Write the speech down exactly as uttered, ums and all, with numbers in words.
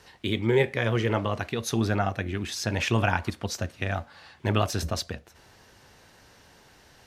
I Mirka, jeho žena, byla taky odsouzená, takže už se nešlo vrátit v podstatě a nebyla cesta zpět.